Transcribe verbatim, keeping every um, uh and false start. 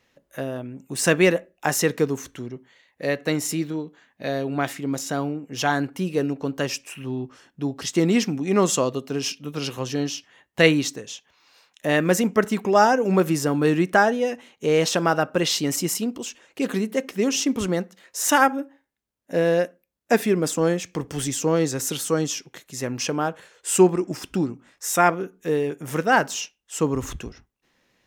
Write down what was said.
um, o saber acerca do futuro uh, tem sido uh, uma afirmação já antiga no contexto do, do cristianismo e não só, de outras, de outras religiões teístas. Uh, mas em particular, uma visão maioritária é a chamada presciência simples, que acredita que Deus simplesmente sabe uh, afirmações, proposições, asserções, o que quisermos chamar, sobre o futuro. Sabe uh, verdades sobre o futuro.